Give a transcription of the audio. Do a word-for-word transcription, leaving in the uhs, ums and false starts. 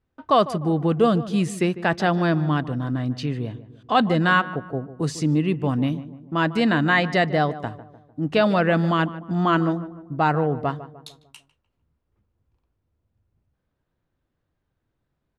Port Harcourt bụ obodo nke ise kacha nwee mmadụ na Naịjirịa. Ọ dị n'akụkụ osimiri Bonny ma dị na Niger Delta, nke nwere mmanụ bara ụba.